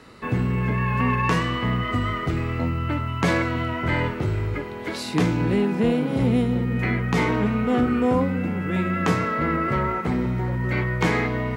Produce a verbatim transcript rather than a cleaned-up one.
To live in a memory